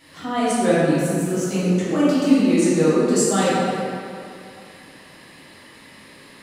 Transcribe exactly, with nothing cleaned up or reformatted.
Highest revenue since listing twenty-two years ago, despite